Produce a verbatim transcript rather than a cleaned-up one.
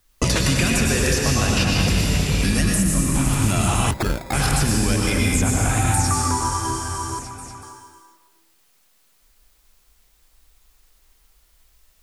Die ganze Welt ist online. Lenzen und Partner, heute achtzehn Uhr in Sat eins.